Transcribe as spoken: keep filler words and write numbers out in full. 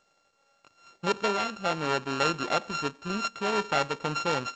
Would the right Honourable Lady opposite please clarify the concerns?